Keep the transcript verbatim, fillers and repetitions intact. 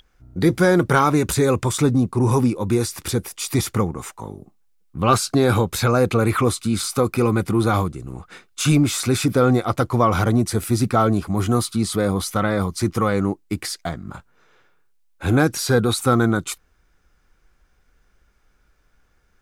Dipén právě přijel poslední kruhový objezd před čtyřproudovkou. Vlastně ho přelétl rychlostí sto kilometrů za hodinu, čímž slyšitelně atakoval hranice fyzikálních možností svého starého Citroenu X M. Hned se dostane na čtyři...